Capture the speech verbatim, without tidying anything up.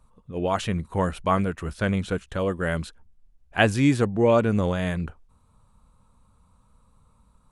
The Washington correspondents were sending such telegrams. Aziz abroad in the land.